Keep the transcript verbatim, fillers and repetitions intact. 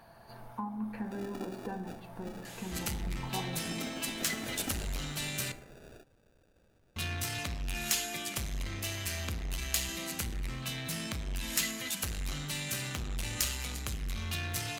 His own career was damaged by the scandal and crime.